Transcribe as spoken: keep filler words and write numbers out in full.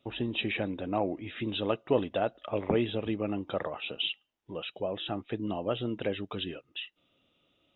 mil nou-cents seixanta-nou i fins a l'actualitat els Reis arriben en carrosses, les quals s'han fet noves en tres ocasions.